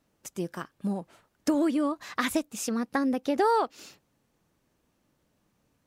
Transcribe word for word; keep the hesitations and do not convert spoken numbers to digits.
っていうかもう動揺焦ってしまったんだけど、